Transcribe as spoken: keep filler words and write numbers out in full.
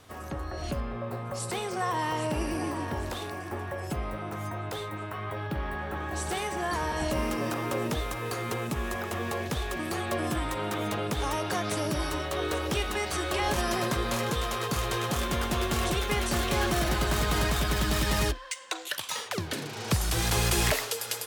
Stay alive. Stay alive. I got to keep it together. Keep it together.